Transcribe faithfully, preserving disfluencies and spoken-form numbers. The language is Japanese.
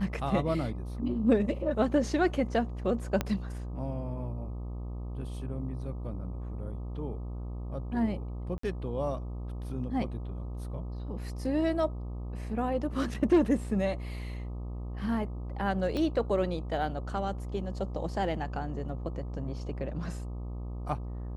なくあ、合て、わないですか。私はケチャップを使ってます。ああ、じゃあ白身魚のフライと、あはい。と、ポテトは普通のはい。ポテトなんですか？そう、普通のフライドポテトですね。はい。あの、いいところに行ったら、あの、皮付きのちょっとおしゃれな感じのポテトにしてくれます。あ、